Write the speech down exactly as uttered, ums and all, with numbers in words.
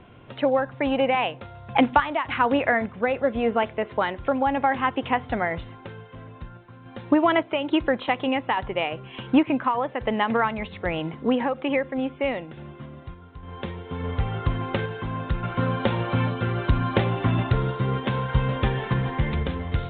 to work for you today and find out how we earn great reviews like this one from one of our happy customers. We want to thank you for checking us out today. You can call us at the number on your screen. We hope to hear from you soon.